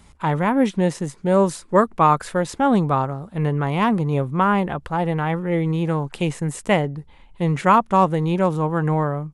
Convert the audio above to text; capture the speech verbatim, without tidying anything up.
I ravaged Missus Mill's workbox for a smelling bottle, and in my agony of mind applied an ivory needle case instead, and dropped all the needles over Nora.